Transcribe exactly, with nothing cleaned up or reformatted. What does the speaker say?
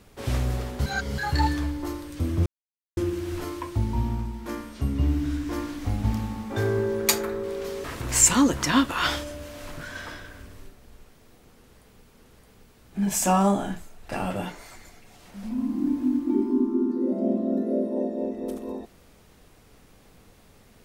Saladaba. Masala Daba.